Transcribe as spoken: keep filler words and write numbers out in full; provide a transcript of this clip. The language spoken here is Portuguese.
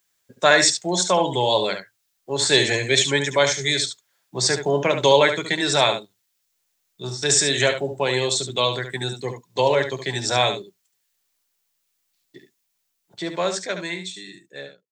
está exposto ao dólar, ou seja, investimento de baixo risco, você compra dólar tokenizado. Não sei se você já acompanhou sobre dólar tokenizado. Dólar tokenizado que basicamente é